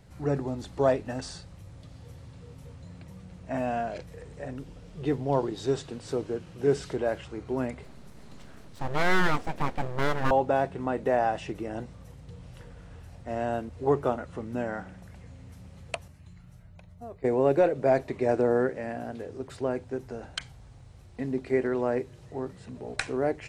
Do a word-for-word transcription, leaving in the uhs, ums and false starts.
red one's brightness uh, and give more resistance so that this could actually blink. So now I think I can move it all back in my dash again and work on it from there. Okay, well I got it back together and it looks like that the indicator light works in both directions.